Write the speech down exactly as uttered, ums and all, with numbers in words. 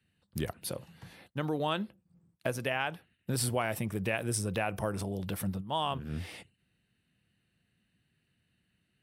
Yeah. So number one, as a dad, this is why I think the dad, this is a dad part is a little different than mom. Mm-hmm.